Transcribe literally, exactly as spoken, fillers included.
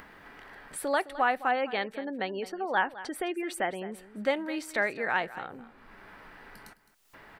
Select Wi-Fi again from the menu to the left to save your settings, then restart your iPhone.